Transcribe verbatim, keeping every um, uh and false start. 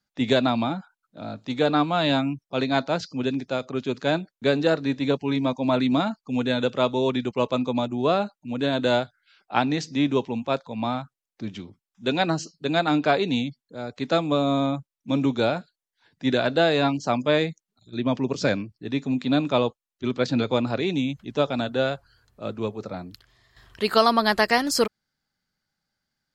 tiga nama. Uh, tiga nama yang paling atas, kemudian kita kerucutkan. Ganjar di tiga puluh lima koma lima, kemudian ada Prabowo di dua puluh delapan koma dua, kemudian ada Anies di dua puluh empat koma tujuh. Dengan dengan angka ini, uh, kita me, menduga tidak ada yang sampai lima puluh persen. Jadi kemungkinan kalau Pilpres yang dilakukan hari ini, itu akan ada uh, dua putaran. Ricola mengatakan sur